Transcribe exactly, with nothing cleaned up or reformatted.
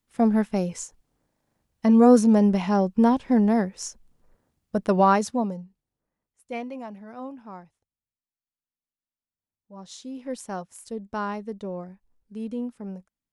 from her face, and Rosamond beheld not her nurse, but the wise woman, standing on her own hearth, while she herself stood by the door leading from the